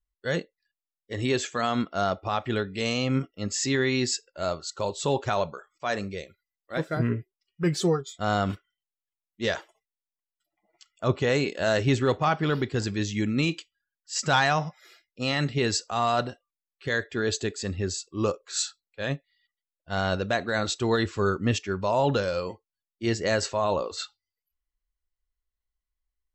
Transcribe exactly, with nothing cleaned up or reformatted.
right? And he is from a popular game and series. Uh, it's called Soul Calibur, fighting game, right? Okay. Mm-hmm. Big swords. Um, yeah. Okay. Uh, he's real popular because of his unique style and his odd characteristics in his looks. Okay. Uh, the background story for Mister Voldo is as follows.